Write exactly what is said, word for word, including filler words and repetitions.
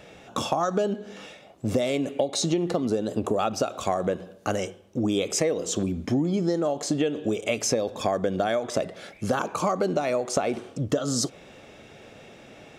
Carbon, then oxygen comes in and grabs that carbon and it, we exhale it. So we breathe in oxygen, we exhale carbon dioxide. That carbon dioxide does